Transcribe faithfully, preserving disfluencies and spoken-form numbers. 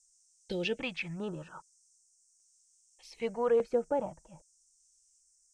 Тоже причин не вижу. С фигурой все в порядке.